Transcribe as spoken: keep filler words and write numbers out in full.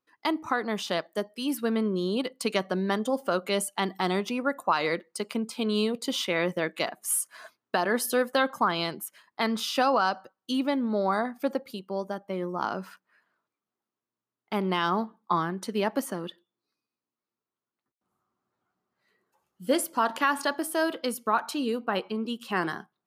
and partnership that these women need to get the mental focus and energy required to continue to share their gifts, better serve their clients, and show up even more for the people that they love. And now, on to the episode. This podcast episode is brought to you by Indie Canna,